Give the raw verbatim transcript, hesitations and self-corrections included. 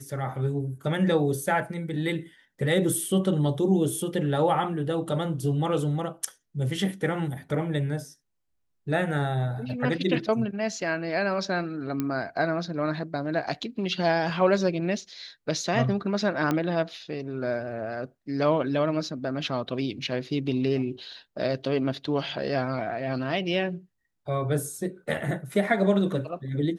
الصراحة. وكمان لو الساعة اتنين بالليل تلاقيه بالصوت الموتور والصوت اللي هو عامله ده، وكمان زمرة زمرة، مفيش احترام احترام للناس. لا انا ما الحاجات دي فيش احترام بت... للناس. يعني انا مثلا لما انا مثلا لو انا احب اعملها اكيد مش هحاول ازعج الناس، بس عادي اه. ممكن مثلا اعملها في ال- لو لو انا مثلا بقى ماشي على طريق مش عارف ايه بالليل، آه، الطريق مفتوح، يعني يعني عادي يعني. اه بس في حاجة برضو كانت